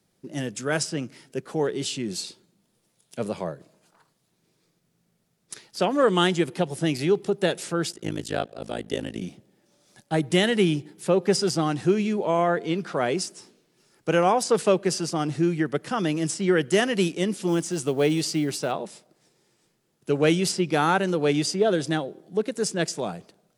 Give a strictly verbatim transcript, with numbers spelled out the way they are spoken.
and addressing the core issues of the heart. So I'm going to remind you of a couple things. You'll put that first image up of identity. Identity focuses on who you are in Christ, but it also focuses on who you're becoming. And see, your identity influences the way you see yourself, the way you see God, and the way you see others. Now, look at this next slide.